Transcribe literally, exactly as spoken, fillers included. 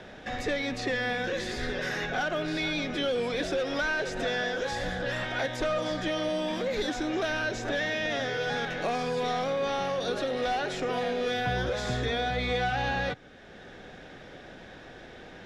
Take a chance, I don't need you, it's a last dance. I told you, it's a last dance. Oh, oh, oh, it's a last romance. Yeah, yeah.